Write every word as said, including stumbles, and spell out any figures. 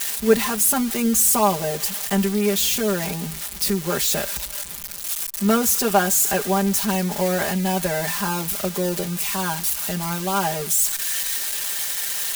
would have something solid and reassuring to worship. Most of us at one time or another have a golden calf in our lives.